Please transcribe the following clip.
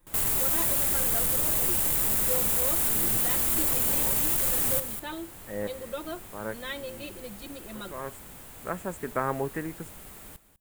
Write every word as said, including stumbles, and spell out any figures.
É, para... Nós acho que ele estava morto, ele